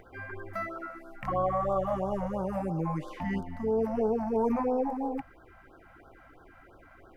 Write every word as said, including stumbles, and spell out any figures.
あの人の